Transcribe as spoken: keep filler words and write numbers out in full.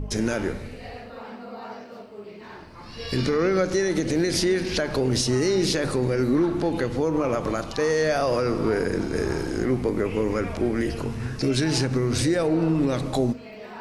escenario. El problema tiene que tener cierta coincidencia con el grupo que forma la platea o el, el, el grupo que forma el público. Entonces se producía una